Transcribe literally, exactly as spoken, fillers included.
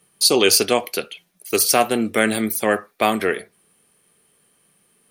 Russell is adopted, the southern Burnhamthorpe boundary.